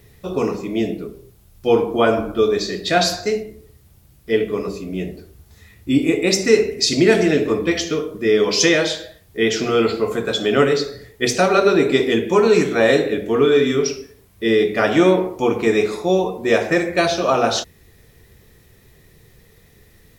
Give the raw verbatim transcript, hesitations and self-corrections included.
conocimiento, por cuanto desechaste el conocimiento. Y este, si miras bien el contexto de Oseas, es uno de los profetas menores, está hablando de que el pueblo de Israel, el pueblo de Dios, eh, cayó porque dejó de hacer caso a las